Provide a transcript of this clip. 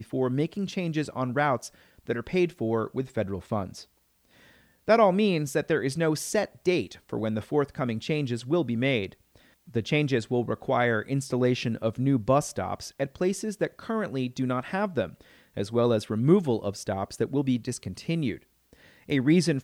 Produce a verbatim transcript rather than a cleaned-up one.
for making changes on routes that are paid for with federal funds. That all means that there is no set date for when the forthcoming changes will be made. The changes will require installation of new bus stops at places that currently do not have them, as well as removal of stops that will be discontinued. A reason